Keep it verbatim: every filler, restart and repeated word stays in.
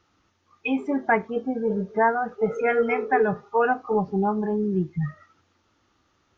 Es el paquete dedicado especialmente a los foros como su nombre indica.